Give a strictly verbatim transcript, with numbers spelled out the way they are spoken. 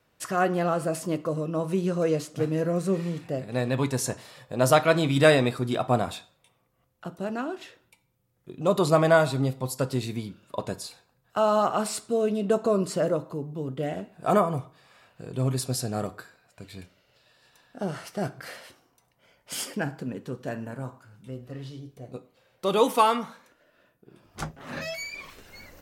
Scháněla zas někoho novýho, jestli mi rozumíte. Ne, nebojte se. Na základní výdaje mi chodí apanář. Apanář? No to znamená, že mě v podstatě živí otec. A aspoň do konce roku bude? Ano, ano. Dohodli jsme se na rok, takže... Ach, tak snad mi tu ten rok vydržíte. To doufám.